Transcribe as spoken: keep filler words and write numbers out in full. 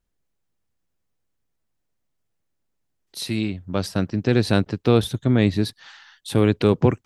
Sí, bastante interesante todo esto que me dices, sobre todo porque